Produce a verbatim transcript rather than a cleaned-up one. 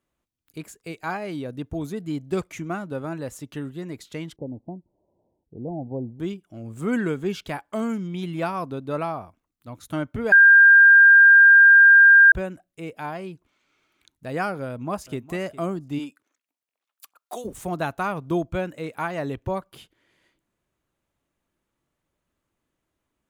X A I a déposé des documents devant la Securities and Exchange Commission. Et là, on va lever, on veut lever jusqu'à un milliard de dollars. Donc, c'est un peu à OpenAI. D'ailleurs, Musk euh, était Musk un des cofondateurs d'OpenAI à l'époque.